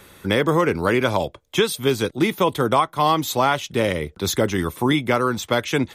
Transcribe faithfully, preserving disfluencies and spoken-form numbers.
neighborhood and ready to help. Just visit leaf filter dot com slash day to schedule your free gutter inspection